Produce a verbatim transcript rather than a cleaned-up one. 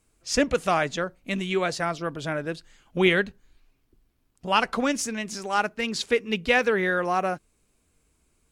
sympathizer in the U S House of Representatives. Weird. A lot of coincidences, a lot of things fitting together here, a lot of